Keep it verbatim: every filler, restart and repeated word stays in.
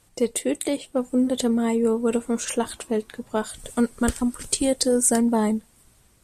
Der tödlich verwundete Major wurde vom Schlachtfeld gebracht und man amputierte sein Bein.